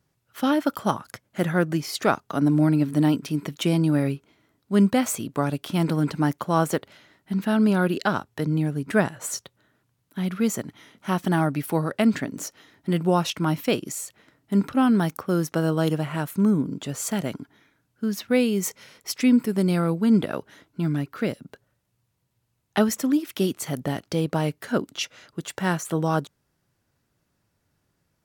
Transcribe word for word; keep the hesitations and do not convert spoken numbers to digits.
Five o'clock had hardly struck on the morning of the nineteenth of January when Bessie brought a candle into my closet and found me already up and nearly dressed. I had risen half an hour before her entrance and had washed my face and put on my clothes by the light of a half-moon just setting, whose rays streamed through the narrow window near my crib. I was to leave Gateshead that day by a coach which passed the lodge